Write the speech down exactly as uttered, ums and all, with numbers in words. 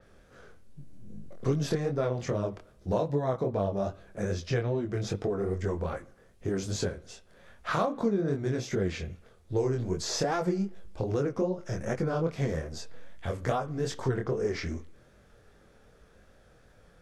couldn't stand Donald Trump, loved Barack Obama, and has generally been supportive of Joe Biden. Here's the sentence. How could an administration loaded with savvy political and economic hands have gotten this critical issue